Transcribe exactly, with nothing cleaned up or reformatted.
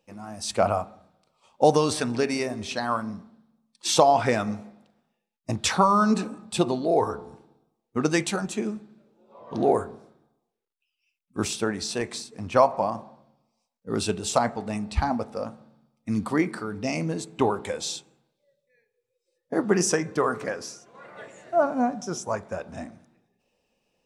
Ananias got up. All those in Lydia and Sharon saw him and turned to the Lord. Who did they turn to? The Lord. Verse thirty-six, in Joppa, there was a disciple named Tabitha. In Greek, her name is Dorcas. Everybody say Dorcas. Dorcas. Oh, I just like that name.